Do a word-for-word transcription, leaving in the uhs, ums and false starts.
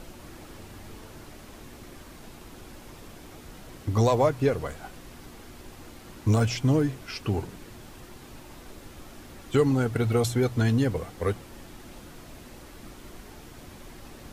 Глава первая. Ночной штурм. Темное предрассветное небо.